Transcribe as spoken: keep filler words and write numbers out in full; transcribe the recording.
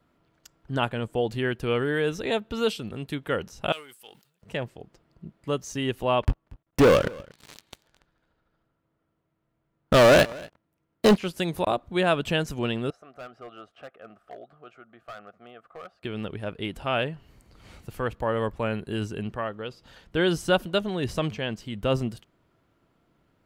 Not going to fold here to a re-raise. I have position and two cards. How do we fold? Can't fold. Let's see if flop. Dealer. Alright. Interesting flop. We have a chance of winning this. Sometimes he'll just check and fold, which would be fine with me, of course, given that we have eight high. The first part of our plan is in progress. There is def definitely some chance he doesn't